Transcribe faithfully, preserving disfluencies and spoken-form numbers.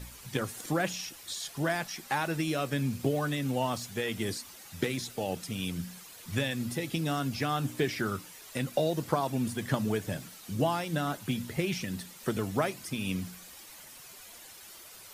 They're fresh, scratch out of the oven, born in Las Vegas baseball team than taking on John Fisher and all the problems that come with him. Why not be patient for the right team